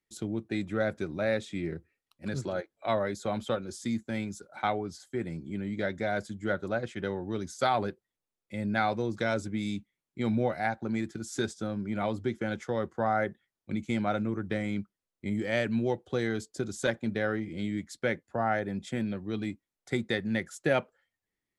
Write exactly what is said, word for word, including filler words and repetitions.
to what they drafted last year. And it's like, all right, so I'm starting to see things, how it's fitting. You know, you got guys who drafted last year that were really solid. And now those guys will be, you know, more acclimated to the system. You know, I was a big fan of Troy Pride when he came out of Notre Dame. And you add more players to the secondary and you expect Pride and Chin to really take that next step.